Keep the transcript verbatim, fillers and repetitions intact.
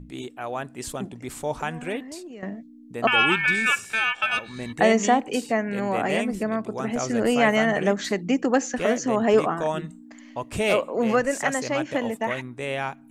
be, I want this one to be four hundred. Ah, هي. Then the width I'll maintain انا ساعات ايه it. كان Then the ايام length الجامعه will be كنت بحس انه ايه يعني انا لو شديته بس Okay, خلاص هو then click هيقع on OK. وبعدين Then انا that's a matter شايفه اللي of تحت going there